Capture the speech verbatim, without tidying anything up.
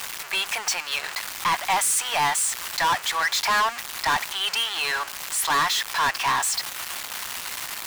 Be continued at scs.georgetown.edu slash podcast.